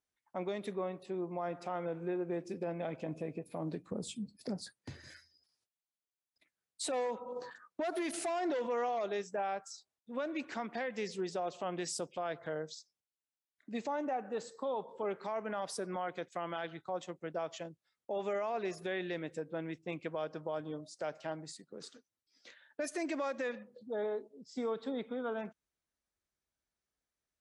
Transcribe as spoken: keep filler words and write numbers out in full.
I'm going to go into my time a little bit, then I can take it from the questions. If that's... So what we find overall is that when we compare these results from these supply curves, we find that the scope for a carbon offset market from agricultural production overall is very limited when we think about the volumes that can be sequestered. Let's think about the uh, C O two equivalent